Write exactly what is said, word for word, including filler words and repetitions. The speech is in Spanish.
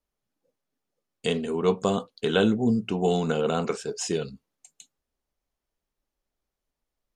En Europa, el álbum tuvo una gran recepción.